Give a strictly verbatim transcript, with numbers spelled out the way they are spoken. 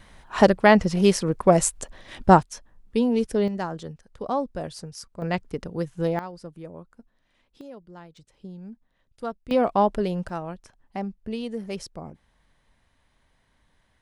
had granted his request, but, being little indulgent to all persons connected with the House of York, he obliged him to appear openly in court and plead his pardon.